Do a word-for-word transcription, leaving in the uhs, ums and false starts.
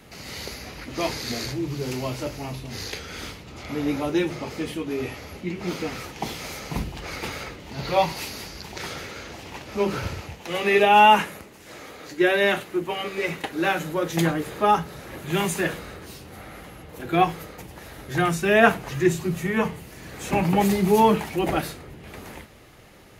D'accord. Bon, vous, vous avez le droit à ça pour l'instant. Mais les gradés, vous partez sur des îles comptables. D'accord. Donc, on est là. Je galère, je peux pas emmener. Là, je vois que je n'y arrive pas. J'insère. D'accord. J'insère, je déstructure. Changement de niveau, je repasse.